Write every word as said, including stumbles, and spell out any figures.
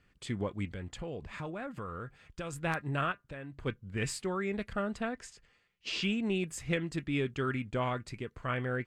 to what we'd been told. However, does that not then put this story into context? She needs him to be a dirty dog to get primary